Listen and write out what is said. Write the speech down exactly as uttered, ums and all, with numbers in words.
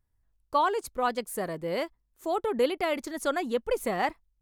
College project sir அது. Photo delete ஆயிடுச்சுன்னு சொன்னா எப்படி சார்?